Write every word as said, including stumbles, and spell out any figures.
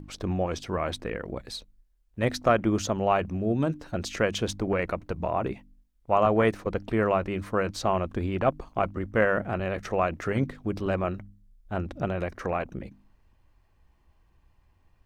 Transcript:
to moisturize the airways. Next, I do some light movement and stretches to wake up the body. While I wait for the Clearlight infrared sauna to heat up, I prepare an electrolyte drink with lemon and an electrolyte mix.